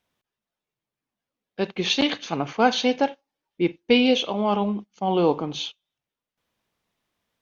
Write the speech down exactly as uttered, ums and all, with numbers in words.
It gesicht fan 'e foarsitter wie pears ôfrûne fan lulkens.